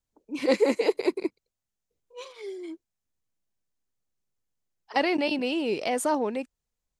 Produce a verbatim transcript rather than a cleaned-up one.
अरे नहीं नहीं, ऐसा होने